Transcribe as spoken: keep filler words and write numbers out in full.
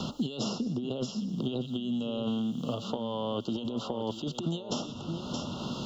Yes, we have we have been um, uh, for together for fifteen years.